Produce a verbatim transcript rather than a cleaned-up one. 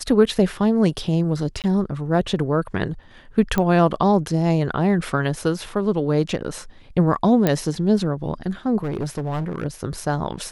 to which they finally came was a town of wretched workmen who toiled all day in iron furnaces for little wages and were almost as miserable and hungry as the wanderers themselves.